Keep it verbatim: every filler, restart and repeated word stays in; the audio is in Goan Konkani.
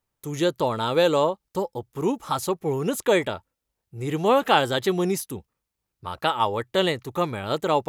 तुज्या तोंडावेलो तो अप्रूप हांसो पळोवनच कळटा, निर्मळ काळजाचें मनीस तूं. म्हाका आवडटलें तुका मेळत रावपाक.